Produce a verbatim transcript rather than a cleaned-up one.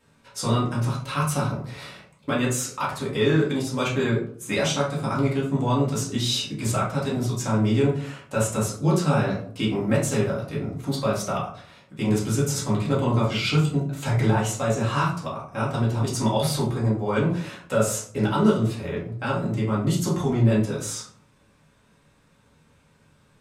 sondern einfach Tatsachen. Ich meine, jetzt aktuell bin ich zum Beispiel sehr stark dafür angegriffen worden, dass ich gesagt hatte in den sozialen Medien, dass das Urteil gegen Metzelder, den Fußballstar, wegen des Besitzes von kinderpornografischen Schriften vergleichsweise hart war. Ja, damit habe ich zum Ausdruck bringen wollen, dass in anderen Fällen, ja, in denen man nicht so prominent ist,